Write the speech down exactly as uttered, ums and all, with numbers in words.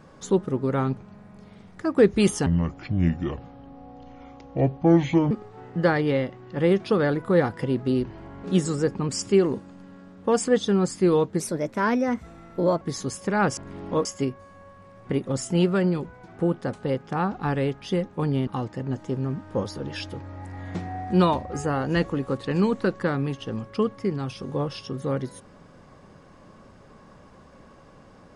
suprugu Rang. Kako je pisana knjiga? Opažam da je reč o velikoj akribiji, izuzetnom stilu, posvećenosti u opisu detalja, u opisu strasti, pri osnivanju Puta pet A, a reč je o njenom alternativnom pozorištu. No, za nekoliko trenutaka mi ćemo čuti našu gošću Zoricu